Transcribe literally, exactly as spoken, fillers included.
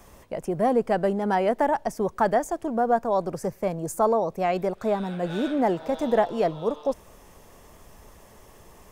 يأتي ذلك بينما يترأس قداسة البابا تودروس الثاني صلوات عيد القيامة المجيد من الكاتدرائية المرقس